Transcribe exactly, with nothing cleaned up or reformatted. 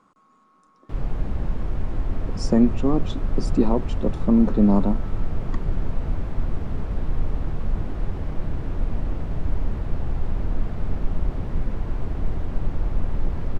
Saint George ist die Hauptstadt von Grenada.